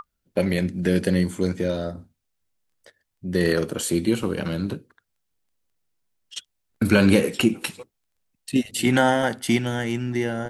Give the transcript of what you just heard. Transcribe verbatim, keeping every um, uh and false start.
También debe tener influencia de otros sitios, obviamente. En plan, que, que- que- sí, China, China, India.